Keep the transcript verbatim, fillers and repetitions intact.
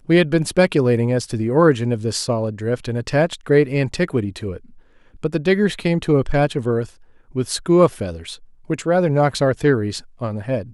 We had been speculating as to the origin of this solid drift and attached great antiquity to it, but the diggers came to a patch of earth with skua feathers, which rather knocks our theories on the head.